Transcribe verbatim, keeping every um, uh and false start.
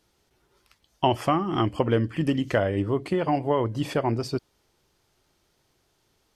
Enfin, un problème plus délicat à évoquer renvoie aux différentes associations.